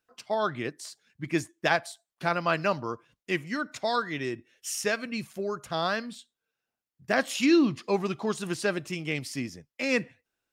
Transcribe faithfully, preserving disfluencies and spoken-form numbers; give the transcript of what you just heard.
targets, because that's kind of my number, if you're targeted seventy-four times, that's huge over the course of a seventeen game season. And